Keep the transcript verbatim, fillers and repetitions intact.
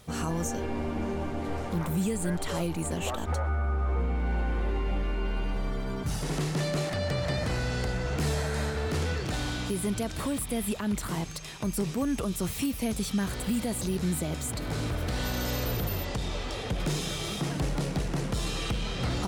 Hause. Und wir sind Teil dieser Stadt. Wir sind der Puls, der sie antreibt und so bunt und so vielfältig macht wie das Leben selbst.